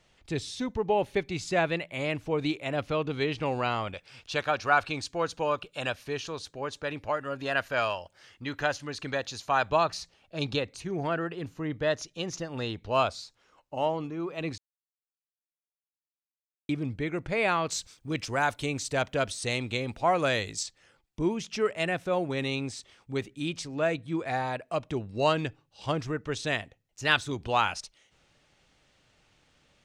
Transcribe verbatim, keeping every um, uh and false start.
to Super Bowl fifty-seven and for the N F L divisional round. Check out DraftKings Sportsbook, an official sports betting partner of the N F L. New customers can bet just five bucks and get two hundred in free bets instantly. Plus, all new and ex- even bigger payouts with DraftKings stepped up same game parlays. Boost your N F L winnings with each leg you add up to one hundred percent. It's an absolute blast.